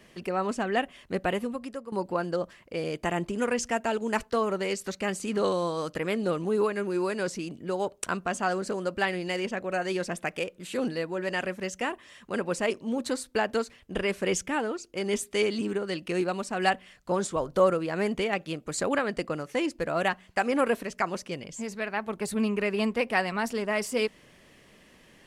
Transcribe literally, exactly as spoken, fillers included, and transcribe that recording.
el que vamos a hablar, me parece un poquito como cuando eh, Tarantino rescata a algún actor de estos que han sido tremendos, muy buenos, muy buenos, y luego han pasado a un segundo plano y nadie se acuerda de ellos hasta que shun, le vuelven a refrescar. Bueno, pues hay muchos platos refrescados en este libro del que hoy vamos a hablar, con su autor, obviamente, a quien pues seguramente conocéis, pero ahora también os refrescamos quién es. Es verdad, porque es un ingrediente que además le da ese